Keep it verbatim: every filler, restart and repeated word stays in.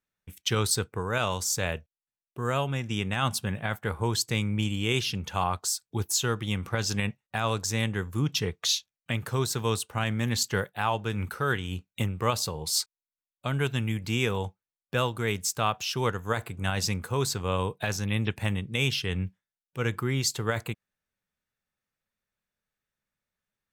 Joseph Borrell said. Borrell made the announcement after hosting mediation talks with Serbian President Aleksandar Vučić and Kosovo's Prime Minister Albin Kurti in Brussels. Under the new deal, Belgrade stops short of recognizing Kosovo as an independent nation, but agrees to recognize